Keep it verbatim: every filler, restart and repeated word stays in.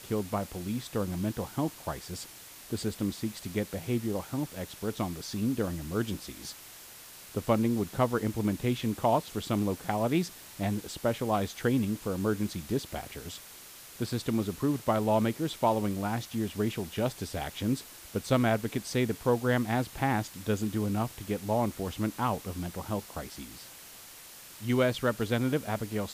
killed by police during a mental health crisis. The system seeks to get behavioral health experts on the scene during emergencies. The funding would cover implementation costs for some localities and specialized training for emergency dispatchers. The system was approved by lawmakers following last year's racial justice actions, but some advocates say the program as passed doesn't do enough to get law enforcement out of mental health crises. U S Representative Abigail